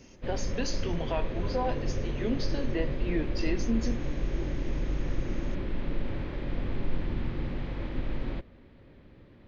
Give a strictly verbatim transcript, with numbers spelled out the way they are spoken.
Das Bistum Ragusa ist die jüngste der Diözesen Siziliens.